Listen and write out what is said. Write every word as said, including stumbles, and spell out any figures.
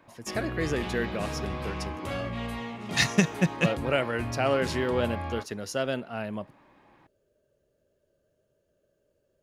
It's kind of crazy that Jared Goff's getting thirteenth round. But whatever. Tyler, is your win at thirteen oh seven. I'm up